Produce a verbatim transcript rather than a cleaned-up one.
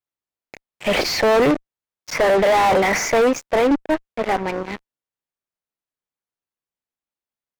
El sol saldrá a las seis treinta de la mañana.